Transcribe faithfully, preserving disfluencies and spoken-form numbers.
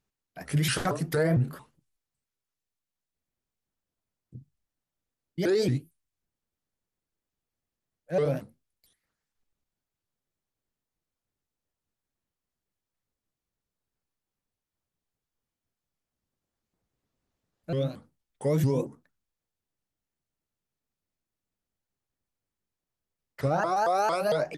aquele choque térmico. E aí, é, é, código, cara,